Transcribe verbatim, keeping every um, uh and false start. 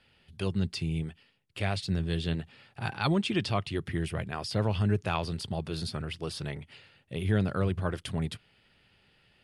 building the team, casting the vision. I want you to talk to your peers right now, several hundred thousand small business owners listening here in the early part of twenty twenty.